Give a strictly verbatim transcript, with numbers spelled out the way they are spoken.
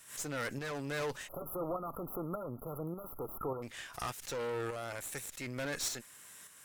Arsenal at nil nil. Huddersfield one up in St Mirren. Kevin Nesbitt scoring after uh, fifteen minutes.